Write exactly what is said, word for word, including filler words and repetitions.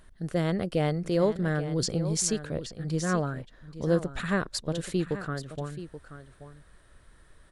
And then, again, the old man was in his secret and his ally, although perhaps but a feeble kind of one.